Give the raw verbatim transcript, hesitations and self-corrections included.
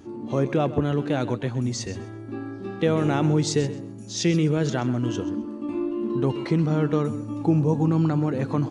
হয়তো আপোনালোকে আগতে শুনিছে। তেওঁৰ নাম হৈছে শ্ৰীনিবাস ৰামানুজন। দক্ষিণ ভাৰতৰ কুম্ভকোণম নামৰ এখন